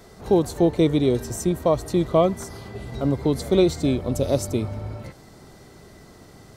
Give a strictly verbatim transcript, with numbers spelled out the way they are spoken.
Records four K video to C F A S two cards and records Full H D onto S D.